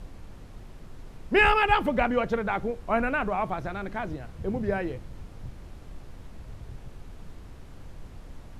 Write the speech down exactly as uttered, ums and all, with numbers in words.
Me and Madam for Gabi watching the Daku, or in another office and an Kazia, a movie.